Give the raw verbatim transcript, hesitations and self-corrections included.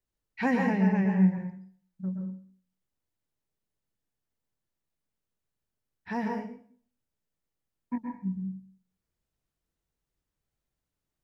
はいはいはいはい。うん、はいはい。うん、